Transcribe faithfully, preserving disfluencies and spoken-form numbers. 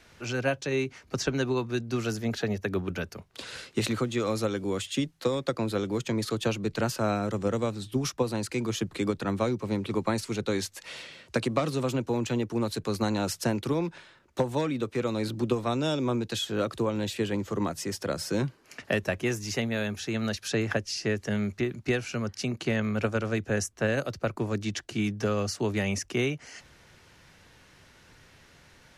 że raczej potrzebne byłoby duże zwiększenie tego budżetu. Jeśli chodzi o zaległości, to taką zaległością jest chociażby trasa rowerowa wzdłuż poznańskiego szybkiego tramwaju. Powiem tylko Państwu, że to jest takie bardzo ważne połączenie północy Poznania z centrum. Powoli dopiero ono jest budowane, ale mamy też aktualne, świeże informacje z trasy. E, tak jest. Dzisiaj miałem przyjemność przejechać się tym pi- pierwszym odcinkiem rowerowej P S T od Parku Wodziczki do Słowiańskiej.